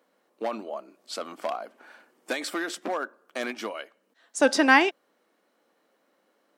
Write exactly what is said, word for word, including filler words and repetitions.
one one seven five. Thanks for your support and enjoy. So tonight,